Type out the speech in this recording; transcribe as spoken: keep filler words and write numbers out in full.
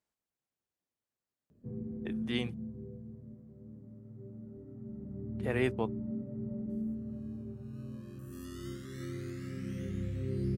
اديني. يا ريت والله.